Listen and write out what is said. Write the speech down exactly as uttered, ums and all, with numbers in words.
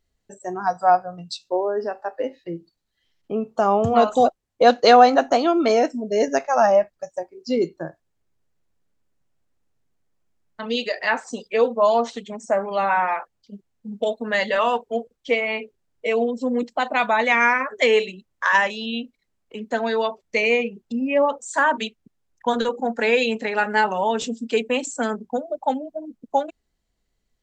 sendo razoavelmente boa, já tá perfeito. Então, eu, Nossa, tô, eu, eu ainda tenho mesmo, desde aquela época, você acredita? amiga, é assim, eu gosto de um celular um pouco melhor porque eu uso muito para trabalhar nele. Aí, então eu optei e eu, sabe, quando eu comprei, entrei lá na loja, eu fiquei pensando como, como, como